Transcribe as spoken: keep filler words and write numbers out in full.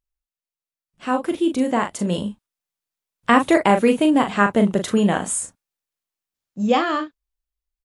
How could he do that to me? After everything that happened between us. Yeah.